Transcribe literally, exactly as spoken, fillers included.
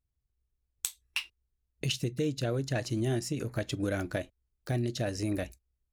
Ekiteteyi kyawe kya kinyaatsi okakigura nkahe kandi nekya zingahe?